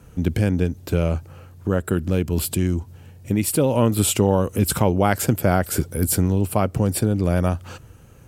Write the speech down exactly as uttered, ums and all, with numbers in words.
independent uh, record labels do. And he still owns a store. It's called Wax and Facts. It's in Little Five Points in Atlanta.